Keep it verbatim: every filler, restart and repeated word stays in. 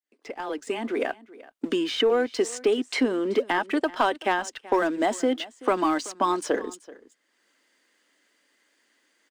to Alexandria. Be sure to stay tuned after the podcast for a message from our sponsors.